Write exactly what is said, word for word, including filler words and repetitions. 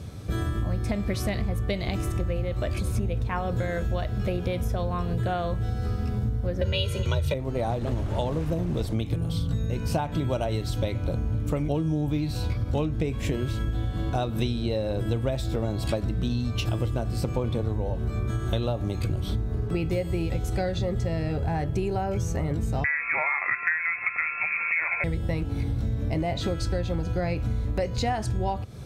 Only ten percent has been excavated, but to see the caliber of what they did so long ago was amazing. My favorite island of all of them was Mykonos. Exactly what I expected. From old movies, old pictures of the, uh, the restaurants by the beach, I was not disappointed at all. I love Mykonos. We did the excursion to uh, Delos and saw everything, and that short excursion was great. But just walking